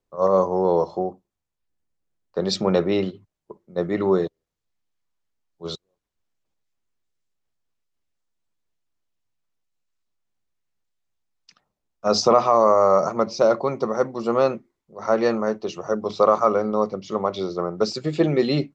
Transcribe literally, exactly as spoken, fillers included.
اه، هو واخوه. كان اسمه نبيل. نبيل و... و... الصراحة أحمد السقا كنت بحبه زمان، وحاليا ما عدتش بحبه الصراحة، لأن هو تمثيله ما عادش زي زمان. بس في فيلم ليه